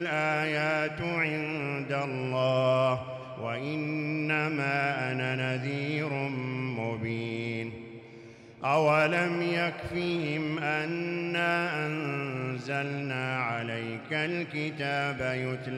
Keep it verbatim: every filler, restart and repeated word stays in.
الآيات عند الله وإنما أنا نذير مبين أولم يكفهم أنا أنزلنا عليك الكتاب يتلى